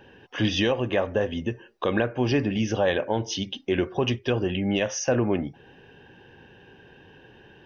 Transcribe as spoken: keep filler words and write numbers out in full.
Plusieurs regardent David comme l'apogée de l'Israël antique et le producteur des Lumières salomoniques.